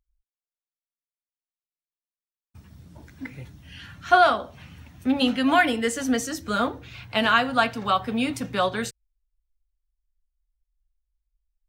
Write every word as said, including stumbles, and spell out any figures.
Okay. Hello, I mean good morning. This is Missus Bloom, and I would like to welcome you to Builders